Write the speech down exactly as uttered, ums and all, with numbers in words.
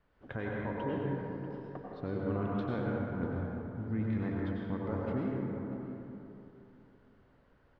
K potted. So when I turn, I'm going to reconnect my battery.